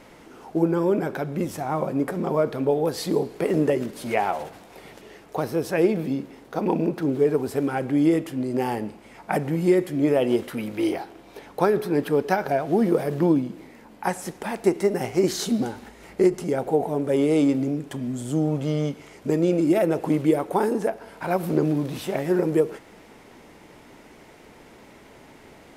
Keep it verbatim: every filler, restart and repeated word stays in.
Unaona kabisa hawa ni kama watu ambao wasiopenda nchi yao. Kwa sasa hivi kama mtu ungeweza kusema adui yetu ni nani? Adui yetu ni yule aliyetuibia. Kwa hiyo tunachotaka huyu adui asipate tena heshima eti yako kwamba yeye ni mtu mzuri na nini, yeye anakuibia kwanza alafu unamrudishia hela.